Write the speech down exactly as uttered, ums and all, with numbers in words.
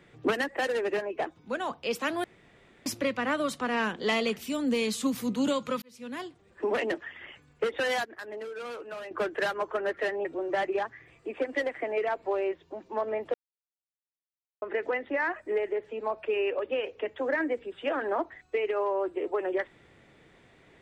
Buenas tardes, Verónica. Bueno, ¿están preparados para la elección de su futuro profesional? Bueno, eso es, a, a menudo nos encontramos con nuestra secundaria y siempre les genera pues un momento. Con frecuencia les decimos que, oye, que es tu gran decisión, ¿no? Pero bueno, ya